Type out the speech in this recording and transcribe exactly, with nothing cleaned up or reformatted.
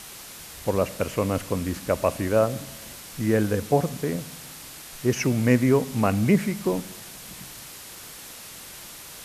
por las personas con discapacidad, y el deporte es un medio magnífico